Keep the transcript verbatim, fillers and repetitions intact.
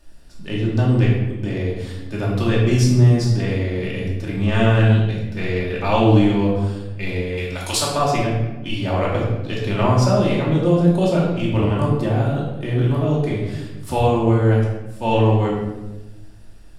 Ellos dan de, de, de tanto de business, de streamear, este, audio, eh, las cosas básicas. Y ahora pues estoy en lo avanzado y he cambiado dos o tres cosas y por lo menos ya he notado que follower, follower,